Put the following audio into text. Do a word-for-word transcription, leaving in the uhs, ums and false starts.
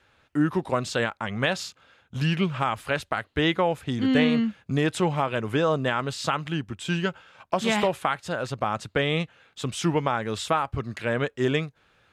økogrøntsager en masse. Lidl har friskbagt bake-off hele mm. dagen. Netto har renoveret nærmest samtlige butikker. Og så yeah. står Fakta altså bare tilbage som supermarkedets svar på den grimme ælling.